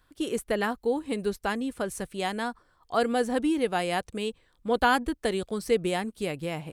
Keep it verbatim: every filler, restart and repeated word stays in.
کی اصطلاح کو ہندوستانی فلسفیانہ اور مذہبی روایات میں متعدد طریقوں سے بیان کیا گیا ہے۔